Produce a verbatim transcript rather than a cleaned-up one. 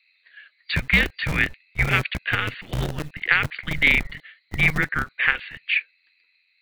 To get to it, you have to pass along the aptly named Kniericker Passage.